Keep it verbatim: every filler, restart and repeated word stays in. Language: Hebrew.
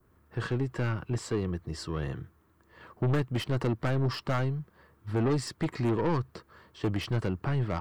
החליטה לסיים את נישואיהם. הוא מת בשנת אלפיים ושתיים ולא הספיק לראות שבשנת אלפיים ואחת